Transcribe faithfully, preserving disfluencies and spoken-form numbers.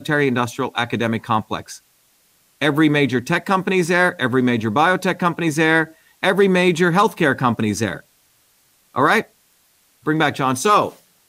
military-industrial academic complex. Every major tech company's there. Every major biotech company's there. Every major healthcare company's there. All right? Bring back John. So